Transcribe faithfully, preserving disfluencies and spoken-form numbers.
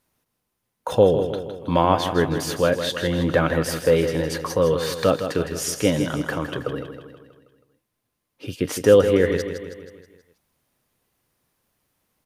Cold, moss-ridden sweat streamed down his face and his clothes stuck to his skin uncomfortably. He could still hear his